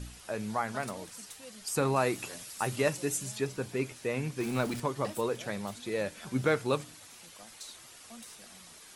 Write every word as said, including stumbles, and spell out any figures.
and Ryan Reynolds. So, like, I guess this is just a big thing that, you know, like we talked about Bullet Train last year. We both loved